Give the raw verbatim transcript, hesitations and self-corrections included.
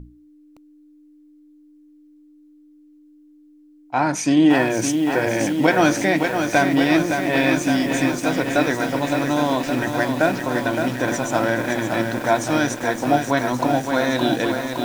Ah, sí, este, bueno, es que también, eh, si, si gustas ahorita te cuento más o menos, si me cuentas, porque también me interesa saber en, en tu caso, este, cómo fue, ¿no? ¿Cómo fue el, el